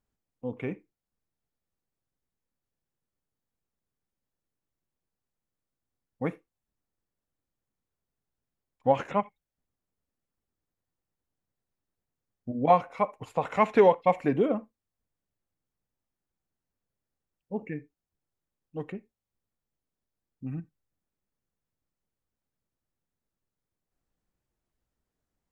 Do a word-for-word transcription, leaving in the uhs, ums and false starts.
Ok. Oui. Warcraft. Warcraft. Starcraft et Warcraft, les deux, hein. Ok. Ok. Mhm.